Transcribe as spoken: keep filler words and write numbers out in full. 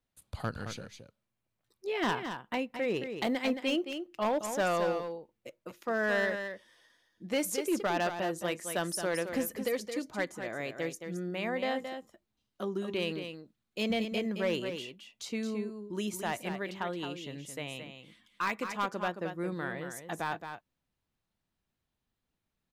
partnership. partnership. Yeah, yeah, I agree. I agree. And, and I, think I think also, also for, for this, this to be brought up as like some, some sort of, because there's, there's two parts of it, right? There's, there's Meredith, Meredith alluding, alluding in an in, in, in rage, rage to, to Lisa, Lisa in, retaliation, in retaliation saying, I could talk, I could talk about, about the rumors, rumors about, about